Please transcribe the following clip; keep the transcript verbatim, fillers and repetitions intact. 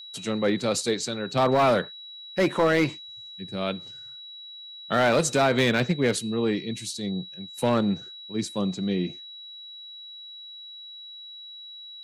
Joined by Utah State Senator Todd Weiler. Hey, Corey. Hey, Todd. All right, let's dive in. I think we have some really interesting and fun, at least fun to me,